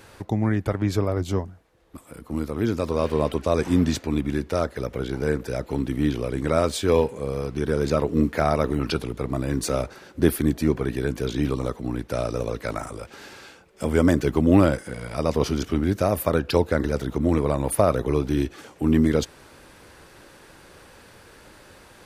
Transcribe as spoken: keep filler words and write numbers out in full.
Il Comune di Tarvisio e la Regione. Il Comune di Tarvisio è stato dato una totale indisponibilità che la Presidente ha condiviso, la ringrazio, eh, di realizzare un C A R A, quindi un centro di permanenza definitivo per richiedenti asilo nella comunità della Val Canale. Ovviamente il Comune eh, ha dato la sua disponibilità a fare ciò che anche gli altri comuni vorranno fare, quello di un'immigrazione